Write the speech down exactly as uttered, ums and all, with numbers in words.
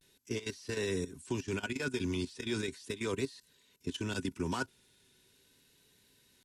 Es eh, funcionaria del Ministerio de Exteriores, es una diplomática.